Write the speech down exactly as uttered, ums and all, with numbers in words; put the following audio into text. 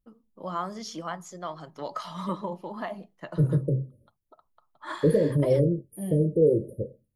我好像是喜欢吃那种很多口味的，我想台而且湾相嗯，对口